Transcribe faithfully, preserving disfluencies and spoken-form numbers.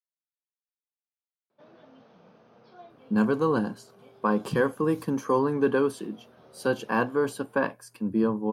Nevertheless, by carefully controlling the dosage, such adverse effects can be avoided.